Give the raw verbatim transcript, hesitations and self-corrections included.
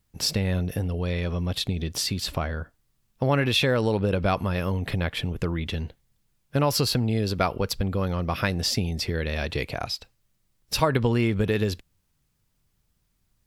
stand in the way of a much-needed ceasefire, I wanted to share a little bit about my own connection with the region, and also some news about what's been going on behind the scenes here at A I J Cast. It's hard to believe, but it has